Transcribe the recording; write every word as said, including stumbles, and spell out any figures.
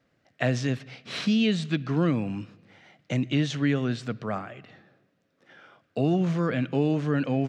as if he is the groom and Israel is the bride. Over and over and over